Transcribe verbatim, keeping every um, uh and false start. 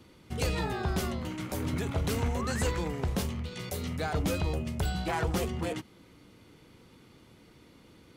Do, do the ziggle. Gotta wiggle, gotta whip, whip.